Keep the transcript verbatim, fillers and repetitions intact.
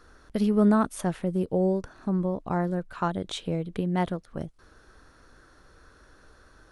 but he will not suffer the old, humble Arler cottage here to be meddled with.